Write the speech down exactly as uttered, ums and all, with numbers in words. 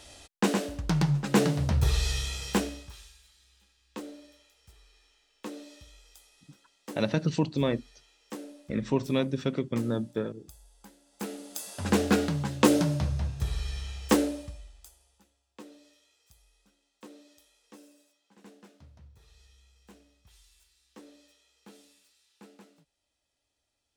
انا فاكر فورتنايت، يعني فورتنايت دي فاكر كنا ب...